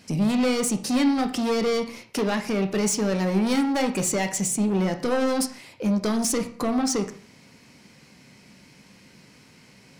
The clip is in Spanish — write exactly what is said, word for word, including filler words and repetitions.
civiles, y quién no quiere que baje el precio de la vivienda y que sea accesible a todos. Entonces, ¿cómo se